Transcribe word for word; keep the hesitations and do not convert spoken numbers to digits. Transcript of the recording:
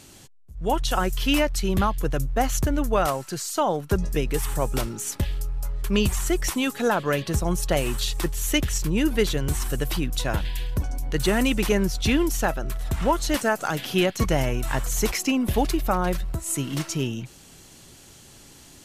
Watch IKEA team up with the best in the world to solve the biggest problems. Meet six new collaborators on stage with six new visions for the future. The journey begins June seventh. Watch it at IKEA today at sixteen forty-five C E T.